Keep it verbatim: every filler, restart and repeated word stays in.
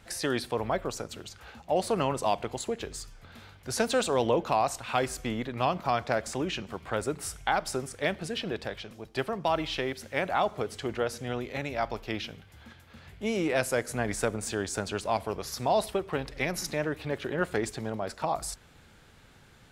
X-series photomicrosensors, also known as optical switches. The sensors are a low-cost, high-speed, non-contact solution for presence, absence, and position detection with different body shapes and outputs to address nearly any application. E E S X ninety-seven series sensors offer the smallest footprint and standard connector interface to minimize cost.